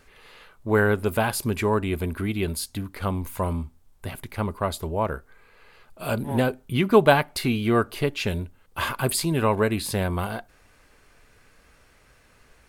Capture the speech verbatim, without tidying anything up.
where the vast majority of ingredients do come from, they have to come across the water. Um, mm. Now, you go back to your kitchen. I've seen it already, Sam. I,